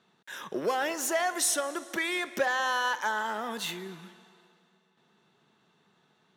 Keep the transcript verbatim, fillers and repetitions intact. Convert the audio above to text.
Why is every song to be about you?